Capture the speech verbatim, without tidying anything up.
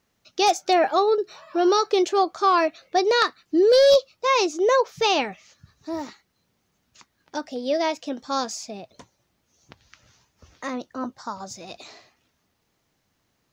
gets their own remote control car, but not me? That is no fair. Okay, you guys can pause it. I mean, unpause it.